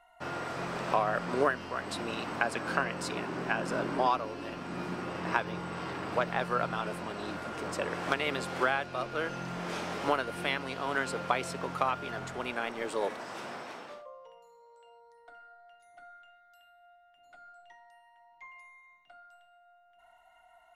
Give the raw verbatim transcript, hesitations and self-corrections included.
are more important to me as a currency and as a model than having whatever amount of money you can consider. My name is Brad Butler. I'm one of the family owners of Bicycle Coffee, and I'm twenty-nine years old.